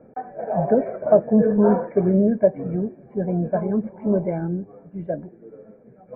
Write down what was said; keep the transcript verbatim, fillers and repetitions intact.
D'autres croient comprendre que le nœud papillon serait une variante plus moderne du jabot.